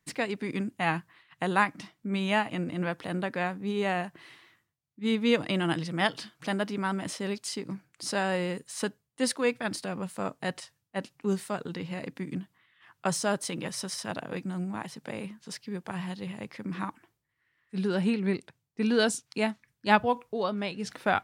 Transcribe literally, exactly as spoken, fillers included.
mennesker i byen er, er langt mere, end, end hvad planter gør. Vi er, vi, vi er ind under ligesom alt. Planter, de er meget mere selektive. Så, øh, så det skulle ikke være en stopper for at, at udfolde det her i byen. Og så tænker jeg, så, så er der jo ikke nogen vej tilbage. Så skal vi jo bare have det her i København. Det lyder helt vildt. Det lyder, ja, jeg har brugt ordet magisk før,